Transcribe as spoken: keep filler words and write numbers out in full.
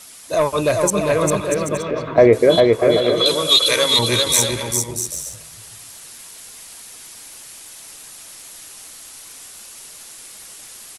لا ولا اعتزل تقريبا حاجه كده حاجه كده غالبا تقريبا موجود.